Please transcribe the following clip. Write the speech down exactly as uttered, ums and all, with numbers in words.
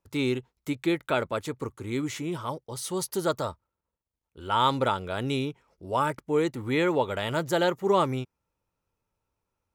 खातीर तिकेट काडपाचे प्रक्रियेविशीं हांव अस्वस्थ जातां. लांब रांगांनी वाट पळयत वेळ वगडायनात जाल्यार पुरो आमी.